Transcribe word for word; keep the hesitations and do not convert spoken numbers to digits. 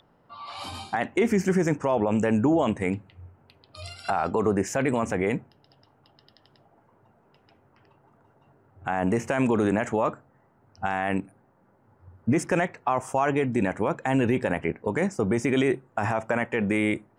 And if you're still facing problem, then do one thing. Uh, go to the setting once again. And this time go to the network and disconnect or forget the network and reconnect it. Okay, so basically I have connected the